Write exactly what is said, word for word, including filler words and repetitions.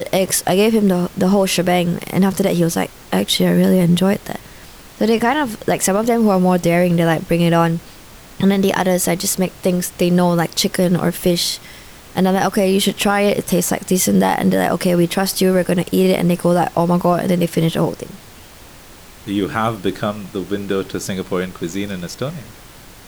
X, I gave him the the whole shebang, and after that he was like, actually I really enjoyed that. So they kind of, like, some of them who are more daring, they like bring it on, and then the others I just make things they know, like chicken or fish, and I'm like, okay, you should try it, it tastes like this and that, and they're like, okay, we trust you, we're gonna eat it, and they go like, oh my god, and then they finish the whole thing. You have become the window to Singaporean cuisine in Estonia.